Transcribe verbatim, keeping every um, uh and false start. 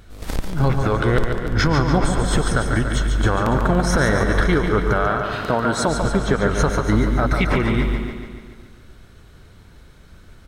Herzog joue un morceau sur sa flûte durant un concert de trio Clotard dans le centre culturel Safadi à Tripoli.